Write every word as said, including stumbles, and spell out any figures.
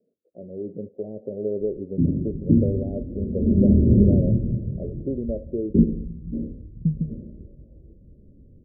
I know we've been slacking a little bit. We've been consistent with our live stream, but we've got a recruiting update.